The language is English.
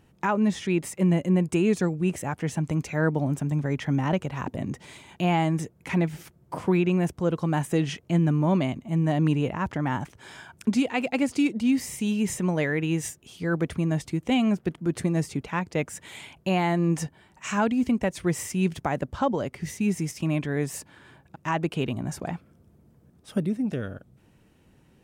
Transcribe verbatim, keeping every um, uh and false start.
out in the streets in the in the days or weeks after something terrible and something very traumatic had happened, and kind of creating this political message in the moment, in the immediate aftermath. Do you, I, I guess do you do you see similarities here between those two things, but between those two tactics, and how do you think that's received by the public who sees these teenagers advocating in this way? So I do think there